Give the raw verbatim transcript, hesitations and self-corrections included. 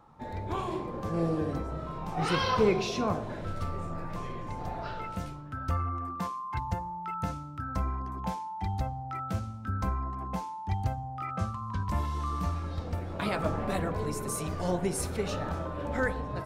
Oh, there's a big shark. I have a better place to see all these fish at. Hurry, let's